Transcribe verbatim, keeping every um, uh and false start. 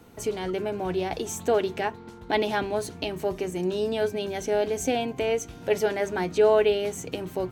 Nacional de Memoria Histórica manejamos enfoques de niños, niñas y adolescentes, personas mayores, enfoques